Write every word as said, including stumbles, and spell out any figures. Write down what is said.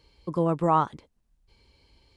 will go abroad.